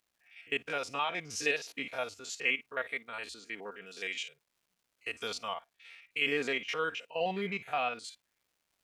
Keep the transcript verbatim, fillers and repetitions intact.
It does not exist because the state recognizes the organization. It does not. It is a church only because